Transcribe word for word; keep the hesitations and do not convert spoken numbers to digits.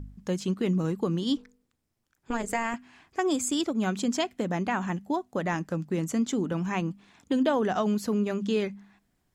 tới chính quyền mới của Mỹ. Ngoài ra, các nghị sĩ thuộc nhóm chuyên trách về bán đảo Hàn Quốc của Đảng cầm quyền Dân chủ đồng hành, đứng đầu là ông Song Yong-gil,